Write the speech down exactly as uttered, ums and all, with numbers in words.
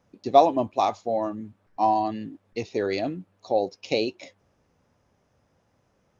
development platform on Ethereum called Cake.